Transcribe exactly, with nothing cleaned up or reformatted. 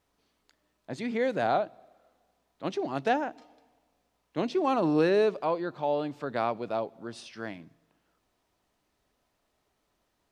As you hear that, don't you want that? Don't you want to live out your calling for God without restraint?